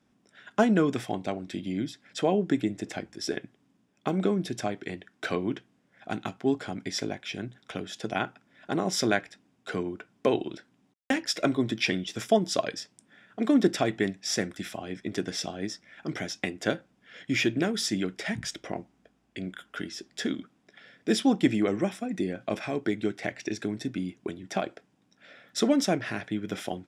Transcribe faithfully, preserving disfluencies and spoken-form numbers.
I know the font I want to use, so I will begin to type this in. I'm going to type in Code, and up will come a selection close to that, and I'll select Code Bold. Next, I'm going to change the font size. I'm going to type in seventy-five into the size and press Enter. You should now see your text prompt increase too. This will give you a rough idea of how big your text is going to be when you type. So once I'm happy with the font